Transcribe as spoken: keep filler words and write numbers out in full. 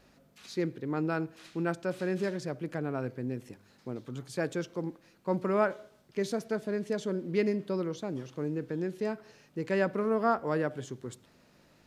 Siempre mandan unas transferencias que se aplican a la dependencia. Bueno, pues lo que se ha hecho es comprobar que esas transferencias son, vienen todos los años, con independencia de que haya prórroga o haya presupuesto.